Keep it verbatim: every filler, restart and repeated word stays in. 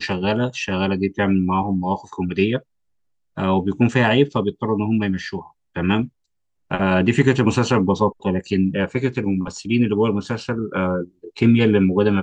شغالة الشغالة دي بتعمل معاهم مواقف كوميدية، آه، وبيكون فيها عيب فبيضطروا إن هم يمشوها. تمام. آه، دي فكرة المسلسل ببساطة. لكن آه، فكرة الممثلين اللي جوه المسلسل، آه، الكيمياء اللي موجودة ما